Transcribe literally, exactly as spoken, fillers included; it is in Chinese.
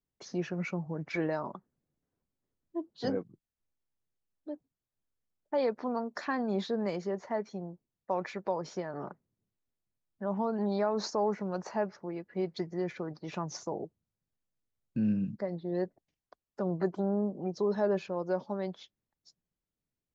提升生活质量了。那这我也不那他也不能看你是哪些菜品保持保鲜了，然后你要搜什么菜谱，也可以直接手机上搜。嗯，感觉等不丁你做菜的时候在后面去